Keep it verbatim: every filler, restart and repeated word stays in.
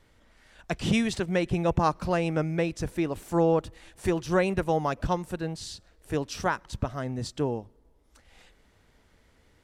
Accused of making up our claim and made to feel a fraud, feel drained of all my confidence, feel trapped behind this door.